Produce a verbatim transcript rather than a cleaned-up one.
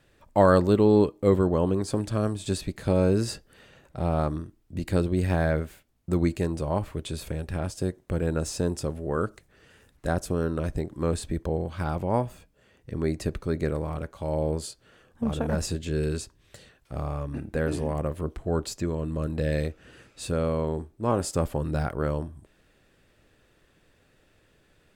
are a little overwhelming sometimes just because, um, because we have the weekends off, which is fantastic. But in a sense of work, that's when I think most people have off. And we typically get a lot of calls, a lot sure. of messages. Um, there's a lot of reports due on Monday. So a lot of stuff on that realm.